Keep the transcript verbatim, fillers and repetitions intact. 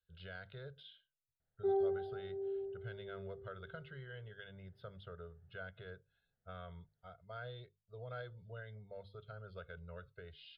jacket, because obviously, depending on what part of the country you're in, you're going to need some sort of jacket. Um, my the one I'm wearing most of the time is like a North Face